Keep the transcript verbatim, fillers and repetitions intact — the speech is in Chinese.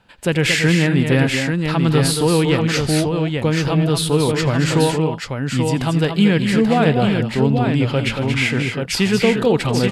在这十年里边，他们的所有演出，关于他们的所有传说，以及他们在音乐之外的很多努力和尝试，其实都构成了